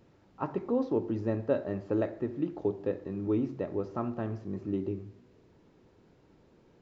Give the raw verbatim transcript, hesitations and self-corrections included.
articles were presented and selectively quoted in ways that were sometimes misleading